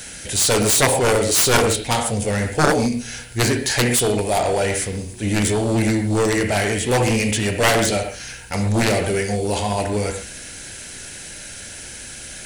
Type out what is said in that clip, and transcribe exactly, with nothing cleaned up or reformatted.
So the software as a service platform is very important because it takes all of that away from the user. All you worry about is logging into your browser, and we are doing all the hard work.